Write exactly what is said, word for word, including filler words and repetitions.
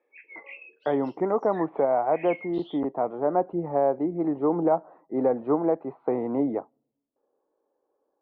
أيمكنك مساعدتي في ترجمة هذه الجملة إلى الجملة الصينية؟